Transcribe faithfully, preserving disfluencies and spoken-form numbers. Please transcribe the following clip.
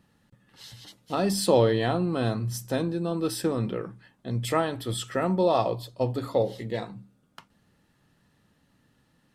I saw a young man standing on the cylinder and trying to scramble out of the hole again.